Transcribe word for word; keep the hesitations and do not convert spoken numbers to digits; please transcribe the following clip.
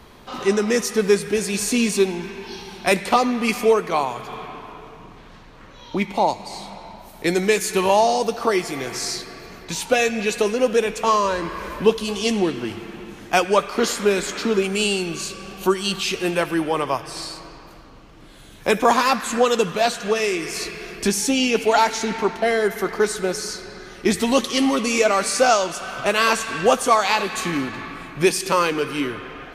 in the midst of this busy season and come before God, we pause in the midst of all the craziness to spend just a little bit of time looking inwardly at what Christmas truly means for each and every one of us. And perhaps one of the best ways to see if we're actually prepared for Christmas is to look inwardly at ourselves and ask, what's our attitude this time of year?